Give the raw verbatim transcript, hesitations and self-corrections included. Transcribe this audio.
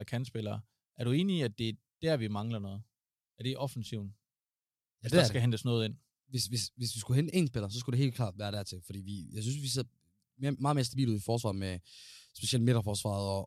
kantspillere. Er du enig i, at det er der, vi mangler noget? Er det i offensiven? Ja, det der skal det. hentes noget ind. Hvis, hvis, hvis vi skulle hente en spiller, så skulle det helt klart være dertil, fordi vi, jeg synes, vi ser mere, meget mere stabilt ud i forsvaret med specielt midterforsvaret og,